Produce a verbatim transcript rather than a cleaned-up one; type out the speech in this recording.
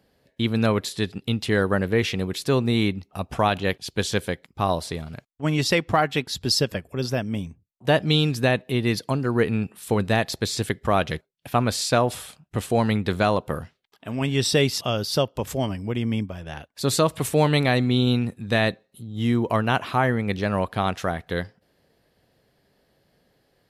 Even though it's an interior renovation, it would still need a project-specific policy on it. When you say project-specific, what does that mean? That means that it is underwritten for that specific project. If I'm a self-performing developer. And when you say uh, self-performing, what do you mean by that? So self-performing, I mean that you are not hiring a general contractor.